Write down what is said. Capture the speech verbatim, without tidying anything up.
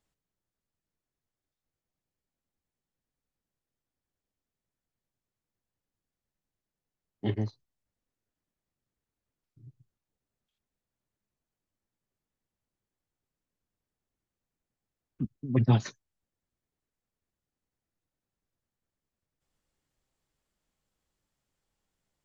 Uhum. Muito massa.